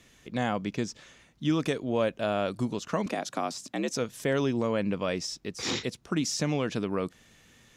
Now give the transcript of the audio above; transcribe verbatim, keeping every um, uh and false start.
now, because you look at what uh, Google's Chromecast costs, and it's a fairly low-end device. It's it's pretty similar to the Roku.